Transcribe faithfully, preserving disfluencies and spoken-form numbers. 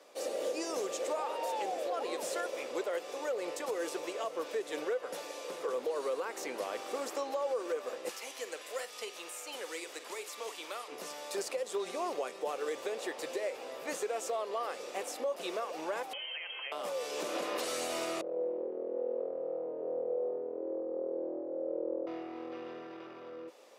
Huge drops and plenty of surfing with our thrilling tours of the Upper Pigeon River. For a more relaxing ride, cruise the Lower River and take in the breathtaking scenery of the Great Smoky Mountains. To schedule your whitewater adventure today, visit us online at Smoky Mountain Rafting dot com.